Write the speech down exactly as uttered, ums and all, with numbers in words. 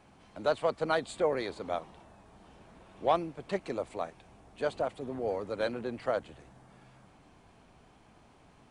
And that's what tonight's story is about. One particular flight, just after the war, that ended in tragedy.